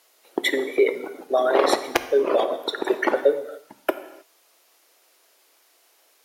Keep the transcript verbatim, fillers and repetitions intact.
To him lies in Hobart, Oklahoma.